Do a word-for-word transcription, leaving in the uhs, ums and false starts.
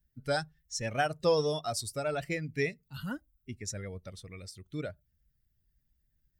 cerrar todo, asustar a la gente. Ajá. Y que salga a votar solo la estructura.